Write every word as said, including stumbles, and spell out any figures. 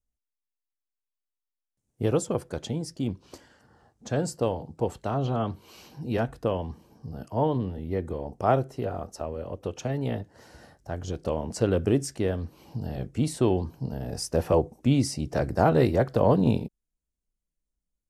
Jarosław Kaczyński często powtarza, jak to on, jego partia, całe otoczenie, także to celebryckie PiSu, z T V PiS i tak dalej, jak to oni